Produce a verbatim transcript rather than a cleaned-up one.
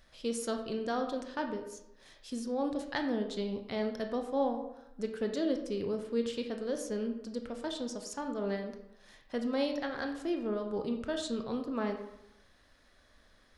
his self-indulgent habits, his want of energy, and above all, the credulity with which he had listened to the professions of Sunderland, had made an unfavourable impression on the mind